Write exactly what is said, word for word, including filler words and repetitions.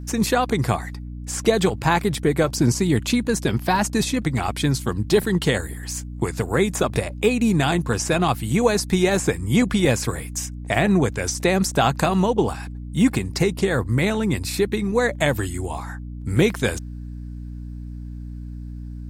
and shopping cart. Schedule package pickups and see your cheapest and fastest shipping options from different carriers, with rates up to eighty-nine percent off U S P S and U P S rates. And with the Stamps dot com mobile app, you can take care of mailing and shipping wherever you are. Make the